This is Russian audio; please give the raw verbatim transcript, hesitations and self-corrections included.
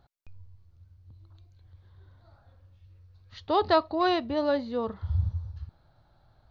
что такое белозер